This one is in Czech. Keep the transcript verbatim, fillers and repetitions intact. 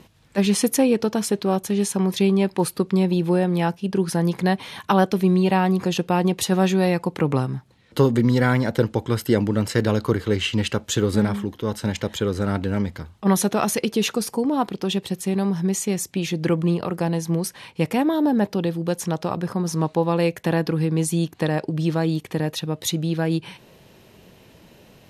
Takže sice je to ta situace, že samozřejmě postupně vývojem nějaký druh zanikne, ale to vymírání každopádně převažuje jako problém. To vymírání a ten pokles té abundance je daleko rychlejší než ta přirozená hmm. fluktuace, než ta přirozená dynamika. Ono se to asi i těžko zkoumá, protože přeci jenom hmyz je spíš drobný organismus. Jaké máme metody vůbec na to, abychom zmapovali, které druhy mizí, které ubývají, které třeba přibývají?